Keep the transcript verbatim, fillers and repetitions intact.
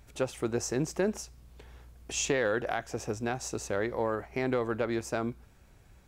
just for this instance, shared access as necessary or hand over W S M